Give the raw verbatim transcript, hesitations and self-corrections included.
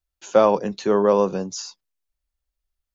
fell into irrelevance.